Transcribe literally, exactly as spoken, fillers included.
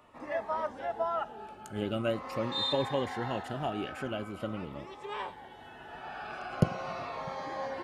而且刚才传包抄的十号陈浩也是来自山东鲁能。